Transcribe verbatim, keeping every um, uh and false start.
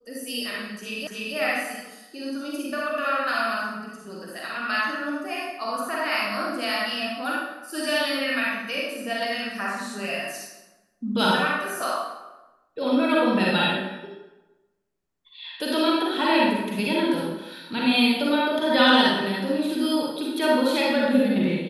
করতেছি, আমি জেগে জেগে আছি। কিন্তু তুমি চিন্তা করতে পারো না আমার মাথার মধ্যে কি চলতেছে। আমার মাথার মধ্যে অবস্থাটা এমন যে আমি এখন সুইজারল্যান্ডের মাটিতে সুইজারল্যান্ডের ঘাসে শুয়ে আছি। বুঝতে বাহ! পারতেছো? অন্যরকম ব্যাপার। তো তোমার তো ভালো একদিক থেকে জানো তো? মানে তোমার কোথাও যাওয়া লাগবে না। তুমি শুধু চুপচাপ বসে একবার ভেবে নেবে।